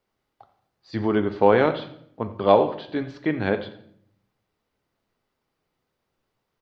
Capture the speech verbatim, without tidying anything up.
Sie wurde gefeuert und braucht den Skinhead.